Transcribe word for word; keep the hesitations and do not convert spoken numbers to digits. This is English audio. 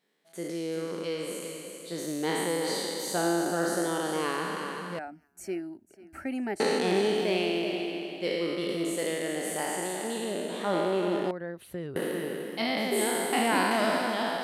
to do is just message some person on an app. Yeah. To pretty much anything that would be considered a necessity. How you even order food. And it's, yeah.